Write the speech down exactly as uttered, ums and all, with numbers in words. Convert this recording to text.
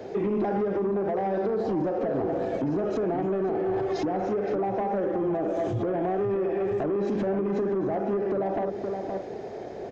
जिनका भी अगर उन्हें बड़ा है तो उसकी इज्जत करना, इज्जत से नाम लेना। सियासी इख्तिलाफात है, कोई कोई हमारे अवेसी फैमिली से कोई जाती इख्तिलाफात